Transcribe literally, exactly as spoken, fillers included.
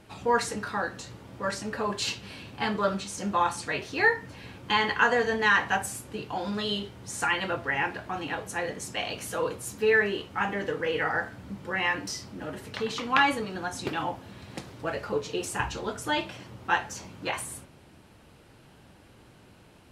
horse and cart, horse and coach emblem just embossed right here. And other than that, that's the only sign of a brand on the outside of this bag. So it's very under the radar brand notification wise. I mean, unless you know what a Coach Ace satchel looks like, but yes.